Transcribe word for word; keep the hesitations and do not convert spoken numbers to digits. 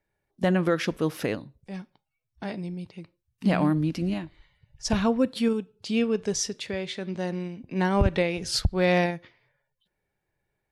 then a workshop will fail. Yeah, or any meeting. Yeah, mm-hmm. or a meeting, yeah. So how would you deal with the situation then nowadays where